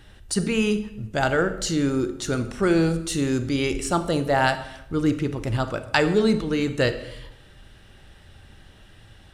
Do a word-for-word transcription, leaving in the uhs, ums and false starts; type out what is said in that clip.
to be better, to to improve, to be something that really people can help with. I really believe that